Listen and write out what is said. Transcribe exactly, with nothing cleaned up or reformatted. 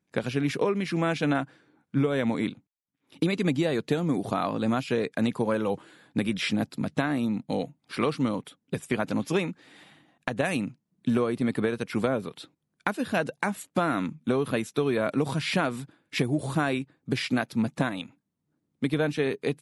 ככה שלשאול מישהו מה השנה לא היה מועיל. אם הייתי מגיע יותר מאוחר למה שאני קורא לו נגיד שנת מאתיים או שלוש מאות לספירת הנוצרים, עדיין לא הייתי מקבל את התשובה הזאת. אף אחד אף פעם לאורך ההיסטוריה לא חשב שהוא חי בשנת מאתיים. מכיוון שאת